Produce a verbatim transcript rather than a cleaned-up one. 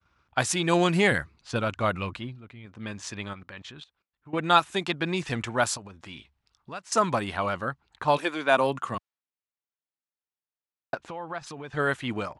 I see no one here, said Utgard Loki, looking at the men sitting on the benches, who would not think it beneath him to wrestle with thee. Let somebody, however, call hither that old crone. Let Thor wrestle with her if he will.